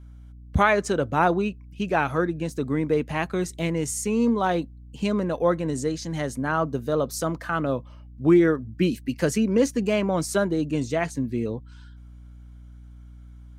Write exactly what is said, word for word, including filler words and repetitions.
Prior to the bye week, he got hurt against the Green Bay Packers, and it seemed like him and the organization has now developed some kind of weird beef because he missed the game on Sunday against Jacksonville.